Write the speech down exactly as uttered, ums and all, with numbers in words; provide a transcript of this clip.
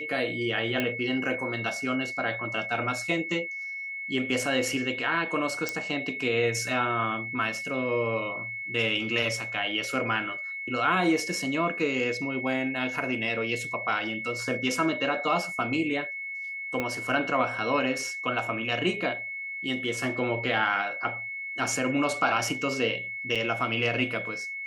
y a ella le piden recomendaciones para contratar más gente y empieza a decir de que, ah, conozco a esta gente que es uh, maestro de inglés acá y es su hermano. Y lo, ah, y este señor que es muy buen jardinero y es su papá. Y entonces empieza a meter a toda su familia como si fueran trabajadores con la familia rica y empiezan como que a, a, a ser unos parásitos de, de la familia rica, pues.